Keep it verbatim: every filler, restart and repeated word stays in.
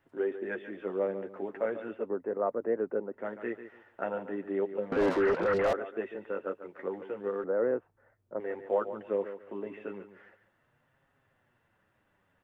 raised the issues around the courthouses that were dilapidated in the county, and indeed the opening of the artist stations that have been closed in rural areas, and the importance of policing